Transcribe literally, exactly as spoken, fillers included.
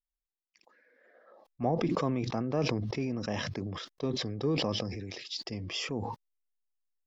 Мобикомыг дандаа л үнэтэйг нь гайхдаг мөртөө зөндөө л олон хэрэглэгчтэй юм биш үү?